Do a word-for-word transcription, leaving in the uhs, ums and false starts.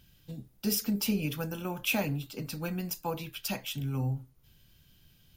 Discontinued when the law changed into Women's Body Protection Law.